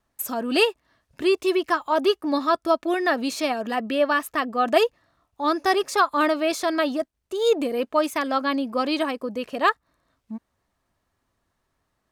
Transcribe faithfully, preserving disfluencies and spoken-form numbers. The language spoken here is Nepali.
मानिसहरूले पृथ्वीका अधिक महत्त्वपूर्ण विषयहरूलाई बेवास्ता गर्दै अन्तरिक्ष अन्वेषणमा यति धेरै पैसा लगानी गरिरहेको देखेर म